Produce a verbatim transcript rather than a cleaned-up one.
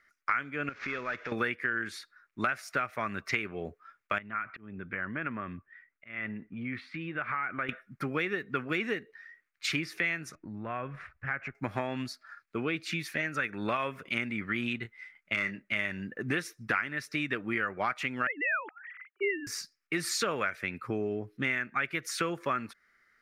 I'm going to feel like the Lakers left stuff on the table by not doing the bare minimum. And you see the hot, like the way that the way that Chiefs fans love Patrick Mahomes, the way Chiefs fans like love Andy Reid, and and this dynasty that we are watching right now is is so effing cool, man. Like it's so fun.